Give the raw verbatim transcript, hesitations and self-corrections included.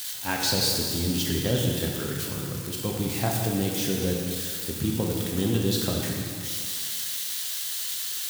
access that the industry has to temporary foreign workers, but we have to make sure that the people that come into this country